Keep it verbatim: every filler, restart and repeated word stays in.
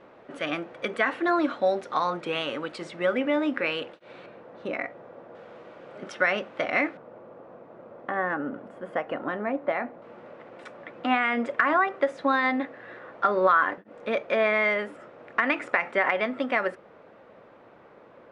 And it definitely holds all day, which is really, really great. Here, it's right there. Um, it's the second one right there. And I like this one a lot. It is unexpected. I didn't think I was